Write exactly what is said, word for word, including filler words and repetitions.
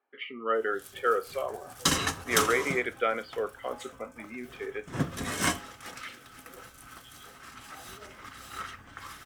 Fiction writer Terasawa, the irradiated dinosaur consequently mutated